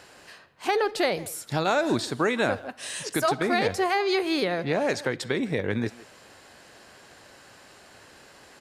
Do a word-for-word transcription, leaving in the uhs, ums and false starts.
Hello, James. Hello, Sabrina. It's good so to be here. So great to have you here. Yeah, it's great to be here in this